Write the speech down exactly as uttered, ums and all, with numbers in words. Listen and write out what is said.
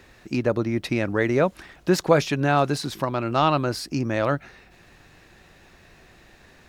E W T N Radio. This question now, this is from an anonymous emailer.